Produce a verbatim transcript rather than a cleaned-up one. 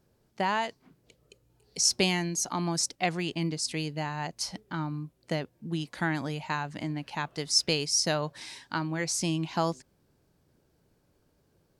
that spans almost every industry that um, that we currently have in the captive space. So um, we're seeing health